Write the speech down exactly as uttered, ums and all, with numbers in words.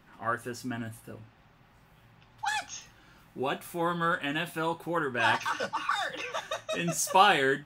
Arthas Menethil. What? What former N F L quarterback inspired